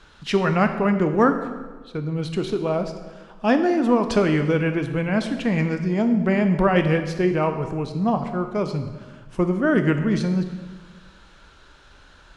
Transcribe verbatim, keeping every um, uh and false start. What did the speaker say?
"But you are not going to work?" said the mistress at last. "I may as well tell you that it has been ascertained that the young man Bridehead stayed out with was not her cousin, for the very good reason that